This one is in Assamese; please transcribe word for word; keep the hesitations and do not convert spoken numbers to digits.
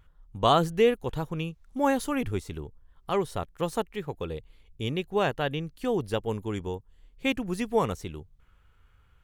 বাছ-ডে'ৰ কথা শুনি মই আচৰিত হৈছিলো আৰু ছাত্ৰ-ছাত্ৰীসকলে এনেকুৱা এটা দিন কিয় উদযাপন কৰিব সেইটো বুজি পোৱা নাছিলোঁ।